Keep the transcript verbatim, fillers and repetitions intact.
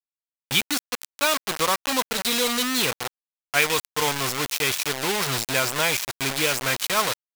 Единственным странным дураком определенно не был, а его скромно звучащая должность для знающих людей означала,